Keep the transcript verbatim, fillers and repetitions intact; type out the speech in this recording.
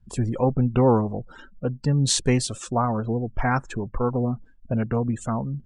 through the open door oval, a dim space of flowers, a little path to a pergola, an adobe fountain.